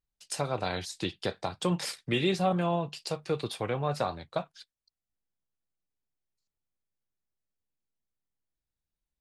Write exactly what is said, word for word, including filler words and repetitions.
기차가 나을 수도 있겠다. 좀 미리 사면 기차표도 저렴하지 않을까?